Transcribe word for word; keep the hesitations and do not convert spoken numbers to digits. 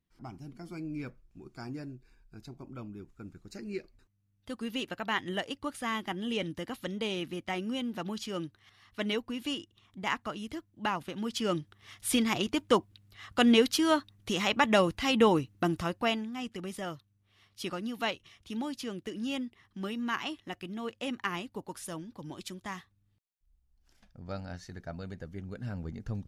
Bản thân các doanh nghiệp, mỗi cá nhân trong cộng đồng đều cần phải có trách nhiệm. Thưa quý vị và các bạn, lợi ích quốc gia gắn liền tới các vấn đề về tài nguyên và môi trường. Và nếu quý vị đã có ý thức bảo vệ môi trường, xin hãy tiếp tục. Còn nếu chưa, thì hãy bắt đầu thay đổi bằng thói quen ngay từ bây giờ. Chỉ có như vậy thì môi trường tự nhiên mới mãi là cái nôi êm ái của cuộc sống của mỗi chúng ta. Vâng, xin được cảm ơn biên tập viên Nguyễn Hằng với những thông